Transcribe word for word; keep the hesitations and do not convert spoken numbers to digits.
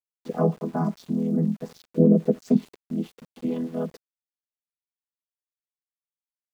die Aufgabe wahrzunehmen, dass es ohne Verzicht nicht gehen wird.